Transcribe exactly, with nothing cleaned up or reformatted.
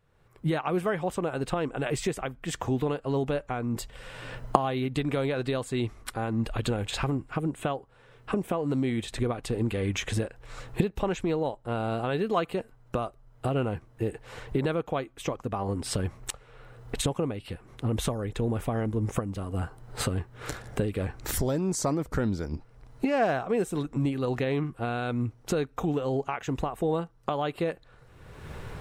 Yeah, I was very hot on it at the time, and it's just I've just cooled on it a little bit, and I didn't go and get the D L C, and I don't know, just haven't haven't felt haven't felt in the mood to go back to Engage, because it it did punish me a lot, uh, and I did like it, but I don't know, it it never quite struck the balance, so it's not going to make it, and I'm sorry to all my Fire Emblem friends out there. So there you go. Flynn, Son of Crimson. Yeah, I mean, it's a neat little game. Um, it's a cool little action platformer. I like it.